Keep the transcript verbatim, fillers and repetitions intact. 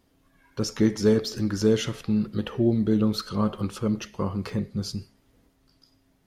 Das gilt selbst in Gesellschaften mit hohem Bildungsgrad und Fremdsprachenkenntnissen.